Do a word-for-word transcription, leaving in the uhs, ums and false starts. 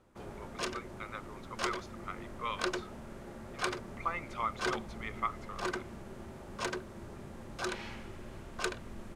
public and everyone's got bills to pay, but you know, playing time's got to be a factor, isn't it?